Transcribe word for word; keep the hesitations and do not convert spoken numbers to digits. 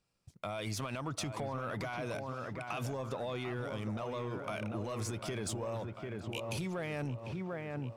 Uh, he's my number two uh, corner, number a guy that corner, a guy I've that loved all year. I mean, Mello uh, loves the kid as well. He ran, he ran